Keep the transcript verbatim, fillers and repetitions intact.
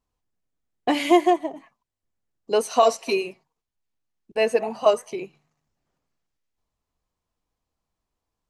Los husky. Debe ser un husky.